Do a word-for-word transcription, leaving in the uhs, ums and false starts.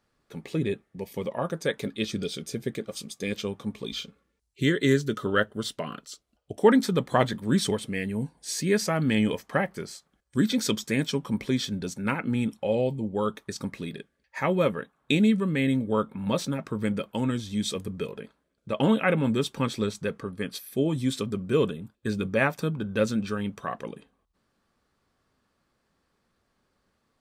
completed before the architect can issue the certificate of substantial completion. Here is the correct response. According to the Project Resource Manual, C S I Manual of Practice, reaching substantial completion does not mean all the work is completed. However, any remaining work must not prevent the owner's use of the building. The only item on this punch list that prevents full use of the building is the bathtub that doesn't drain properly.